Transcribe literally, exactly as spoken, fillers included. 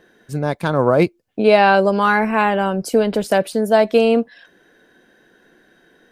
Isn't that kind of right? Yeah, Lamar had um, two interceptions that game.